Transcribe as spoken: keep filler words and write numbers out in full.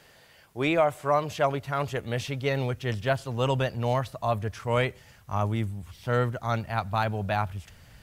We are from Shelby Township, Michigan, which is just a little bit north of Detroit. Uh, we've served on at Bible Baptist.